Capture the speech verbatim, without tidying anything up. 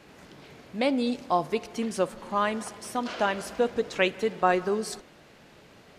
Many are victims of crimes, sometimes perpetrated by those